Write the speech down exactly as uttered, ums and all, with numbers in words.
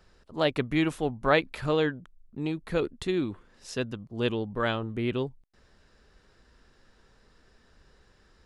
"I'd like a beautiful bright-colored new coat, too," said the little brown beetle.